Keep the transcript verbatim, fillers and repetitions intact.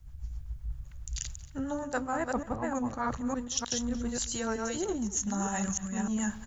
Ну, давай попробуем как-нибудь что-нибудь сделать. Я не знаю, я